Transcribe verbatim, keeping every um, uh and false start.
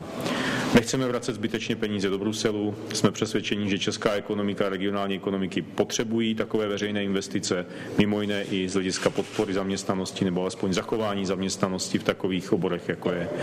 Nechceme vracet zbytečně peníze do Bruselu, jsme přesvědčeni, že česká ekonomika a regionální ekonomiky potřebují takové veřejné investice, mimo jiné i z hlediska podpory zaměstnanosti nebo alespoň zachování zaměstnanosti v takových oborech, jako je